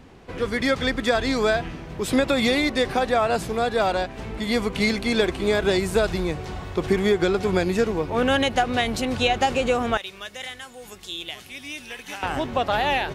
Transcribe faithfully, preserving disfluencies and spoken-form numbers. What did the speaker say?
जो video clip जारी हुआ है उसमें तो यही देखा जा रहा है, सुना जा रहा है कि ये वकील की लड़कियां रईसज़ादी हैं, तो फिर भी ये गलत मैनेजर हुआ। उन्होंने तब मेंशन किया था कि जो हमारी मदर है ना वो वकील है। वकील ये लड़की हाँ। खुद बताया है